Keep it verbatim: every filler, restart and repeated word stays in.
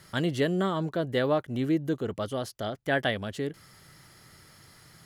आनी जेन्ना आमकां देवाक निवेद्द करपाचो आसता त्या टायमाचेर